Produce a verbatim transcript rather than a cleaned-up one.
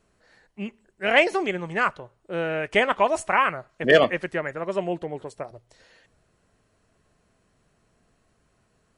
Reigns non viene nominato, eh, che è una cosa strana, effettivamente, è una cosa molto molto strana.